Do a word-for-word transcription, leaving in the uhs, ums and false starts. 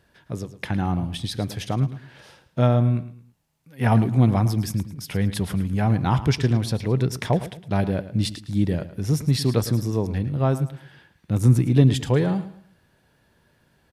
Also keine Ahnung, habe ich nicht ganz verstanden. Ähm, ja, und irgendwann waren sie so ein bisschen strange, so von wegen, ja, mit Nachbestellung habe ich gesagt, Leute, es kauft leider nicht jeder. Es ist nicht so, dass sie uns das aus den Händen reißen. Dann sind sie elendig teuer.